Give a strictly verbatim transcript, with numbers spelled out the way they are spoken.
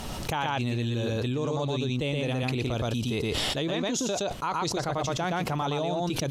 cardine del, del loro modo di intendere anche le partite. La Juventus ha questa capacità anche camaleontica